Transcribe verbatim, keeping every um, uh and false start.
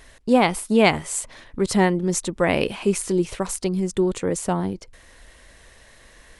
"Yes, yes," returned Mister Bray, hastily thrusting his daughter aside.